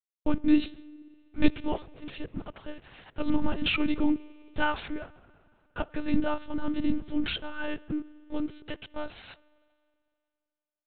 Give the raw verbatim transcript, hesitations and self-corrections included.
und nicht Mittwoch, den vierten April. Also nochmal Entschuldigung dafür. Abgesehen davon haben wir den Wunsch erhalten, uns etwas